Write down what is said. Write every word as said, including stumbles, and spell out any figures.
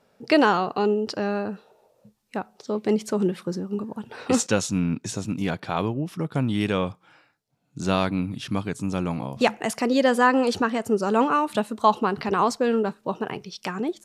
Genau, und äh, ja, so bin ich zur Hundefriseurin geworden. Ist das ein, ist das ein I H K-Beruf oder kann jeder sagen, ich mache jetzt einen Salon auf? Ja, es kann jeder sagen, ich mache jetzt einen Salon auf. Dafür braucht man keine Ausbildung, dafür braucht man eigentlich gar nichts.